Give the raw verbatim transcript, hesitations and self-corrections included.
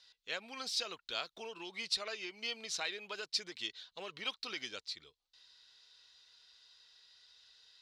Ambulance চালকটা কোনো রোগী ছাড়াই এমনি এমনি সাইরেন বাজাচ্ছে দেখে আমার বিরক্ত লেগে যাচ্ছিল।